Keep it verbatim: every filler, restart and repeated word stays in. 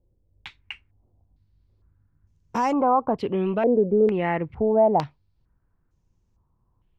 Hande wakkati ɗum bandu duniyaaru fuu wela.